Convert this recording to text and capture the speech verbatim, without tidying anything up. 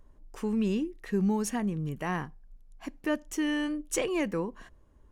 구미 금오산입니다. 햇볕은 쨍해도